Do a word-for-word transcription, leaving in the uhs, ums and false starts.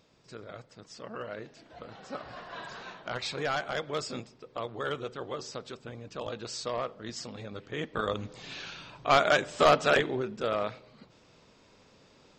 to that. That's all right. But uh, actually, I, I wasn't aware that there was such a thing until I just saw it recently in the paper. And I, I thought I would... Uh,